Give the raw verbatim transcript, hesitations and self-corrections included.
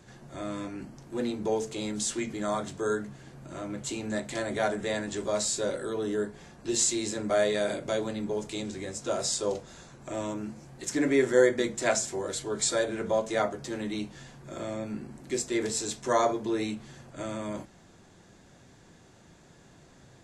um, winning both games, sweeping Augsburg, um, a team that kind of got advantage of us uh, earlier this season by uh, by winning both games against us. So um, it's going to be a very big test for us. We're excited about the opportunity. Um, Gustavus is probably uh,